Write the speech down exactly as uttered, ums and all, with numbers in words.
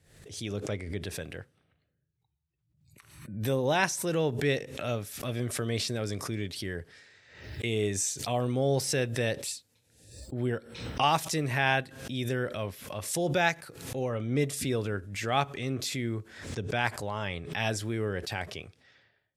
he looked like a good defender. The last little bit of, of information that was included here is our mole said that we're often had either a, a fullback or a midfielder drop into the back line as we were attacking.